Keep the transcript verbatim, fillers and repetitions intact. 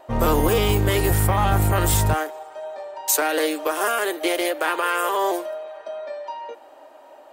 but we ain't make it far from the start. So I left you behind and did it by my own.